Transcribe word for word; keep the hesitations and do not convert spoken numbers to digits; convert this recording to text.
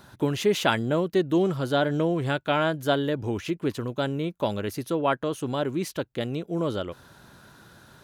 एकुणशे श्याण्णव ते दोन हजार णव ह्या काळांत जाल्ले भौशीक वेंचणुकांनी काँग्रेसीचो वांटो सुमार वीस टक्क्यांनी उणो जालो.